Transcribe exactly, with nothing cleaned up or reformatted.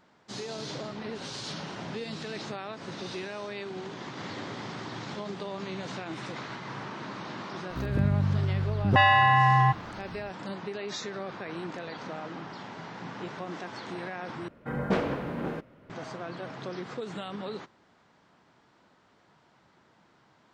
Bio, bio intelektualac, studirao je u Londonu i inostranstvu. Zato je verovatno njegova ta djelatnost bila i široka i intelektualna i kontakti razni. Da se valjda toliko znamo